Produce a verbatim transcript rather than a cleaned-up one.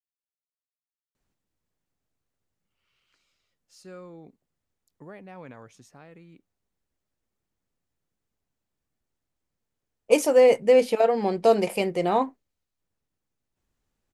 So, right now in our society, Eso de- debe llevar un montón de gente, ¿no?